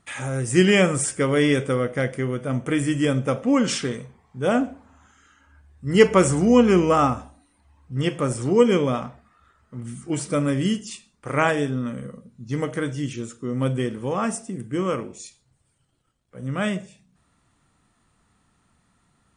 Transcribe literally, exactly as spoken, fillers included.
Зеленского и этого, как его там, президента Польши, да, не позволила, не позволила установить правильную демократическую модель власти в Беларуси. Понимаете?